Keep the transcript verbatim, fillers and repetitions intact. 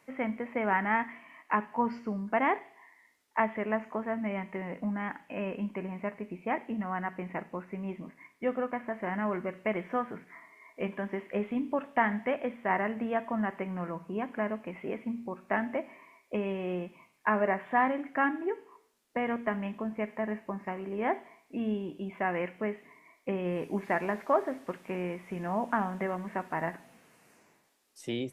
adolescentes se van a acostumbrar a hacer las cosas mediante una eh, inteligencia artificial y no van a pensar por sí mismos. Yo creo que hasta se van a volver perezosos. Entonces es importante estar al día con la tecnología, claro que sí, es importante eh, abrazar el cambio, pero también con cierta responsabilidad y, y saber pues eh, usar las cosas, porque si no, ¿a dónde vamos a parar? Sí,